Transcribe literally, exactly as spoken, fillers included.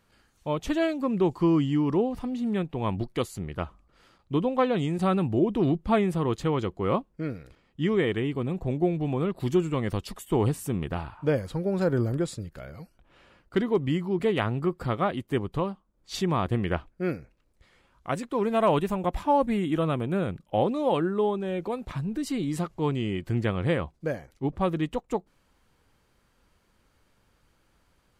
어, 최저임금도 그 이후로 삼십 년 동안 묶였습니다. 노동 관련 인사는 모두 우파 인사로 채워졌고요. 음. 이후에 레이건은 공공부문을 구조조정해서 축소했습니다. 네, 성공 사례를 남겼으니까요. 그리고 미국의 양극화가 이때부터 심화됩니다. 음. 아직도 우리나라 어디선가 파업이 일어나면은 어느 언론에건 반드시 이 사건이 등장을 해요. 네. 우파들이 쪽쪽